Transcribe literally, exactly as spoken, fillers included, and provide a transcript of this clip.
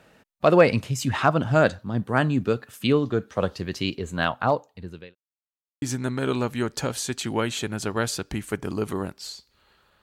By the way, in case you haven't heard, my brand new book, Feel Good Productivity, is now out. It is available. He's in the middle of your tough situation as a recipe for deliverance.